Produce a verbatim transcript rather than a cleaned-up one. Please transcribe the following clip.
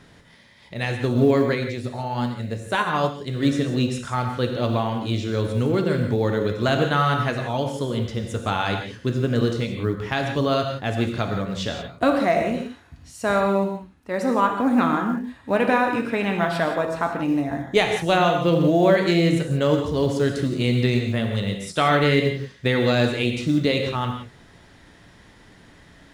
And as the war rages on in the south, in recent weeks, conflict along Israel's northern border with Lebanon has also intensified with the militant group Hezbollah, as we've covered on the show. Okay, so there's a lot going on. What about Ukraine and Russia? What's happening there? Yes, well, the war is no closer to ending than when it started. There was a two-day conflict